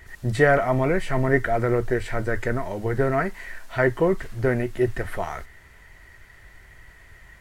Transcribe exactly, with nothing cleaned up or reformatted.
জিয়ার আমলের সামরিক আদালতের সাজা কেন অবৈধ নয়, হাইকোর্ট দৈনিক ইত্তেফাক।